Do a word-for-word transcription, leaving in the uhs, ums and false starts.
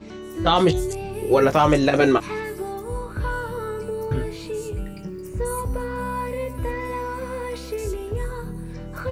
طعم ولا طعم اللبن مع